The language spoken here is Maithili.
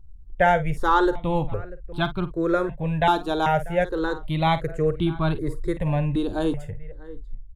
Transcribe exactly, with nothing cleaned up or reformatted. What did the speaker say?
एकटा विशाल तोप चक्रकोलम कुंडा जलाशयक लग किलाक चोटी पर स्थित मंदिर अछि।